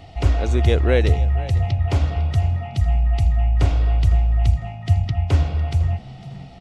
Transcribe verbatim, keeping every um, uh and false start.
as we get ready.